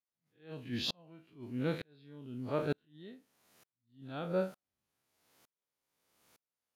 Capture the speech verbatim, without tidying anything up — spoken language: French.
perdu sans retour une occasion de nous rapatrier, dit Nab.